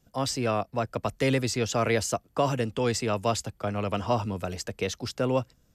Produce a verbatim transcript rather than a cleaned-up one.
asiaa vaikkapa televisiosarjassa kahden toisiaan vastakkain olevan hahmon välistä keskustelua,